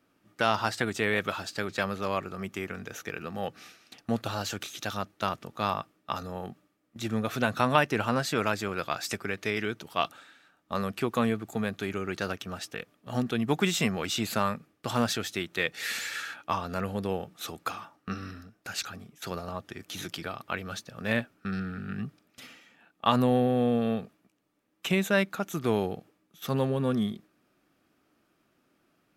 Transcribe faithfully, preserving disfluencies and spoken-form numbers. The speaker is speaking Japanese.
ターハッシュタグ ジェイウェーブ ハッシュタグジャムザワールド見ているんですけれども、もっと話を聞きたかったとか、あの自分が普段考えている話をラジオでしてくれているとか、あの共感を呼ぶコメントいろいろいただきまして、本当に僕自身も石井さんと話をしていて、ああなるほどそうか、うん確かにそうだなという気づきがありましたよね。うんあの経済活動そのものに